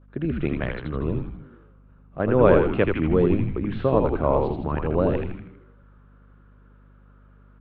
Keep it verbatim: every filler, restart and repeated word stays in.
Good evening, Maximilian. I know I have kept you waiting, but you saw the cause of my delay.